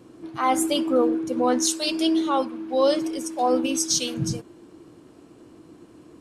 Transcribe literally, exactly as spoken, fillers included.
as they grow, demonstrating how the world is always changing.